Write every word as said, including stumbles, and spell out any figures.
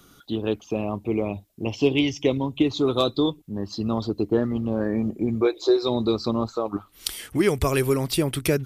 Je dirais que c'est un peu la, la cerise qui a manqué sur le râteau, mais sinon c'était quand même une, une, une bonne saison dans son ensemble. Oui, on parlait volontiers en tout cas